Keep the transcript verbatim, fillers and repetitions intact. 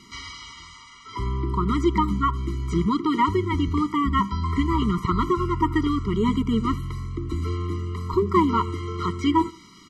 この時間は地元ラブなリポーターが区内のさまざまな活動を取り上げています。今回ははちがつ